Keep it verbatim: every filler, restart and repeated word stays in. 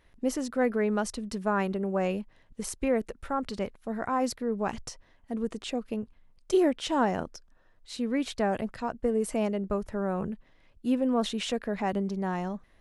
Missus Gregory must have divined, in a way, the spirit that prompted it, for her eyes grew wet, and with a choking, "Dear child," she reached out and caught Billy's hand in both her own, even while she shook her head in denial.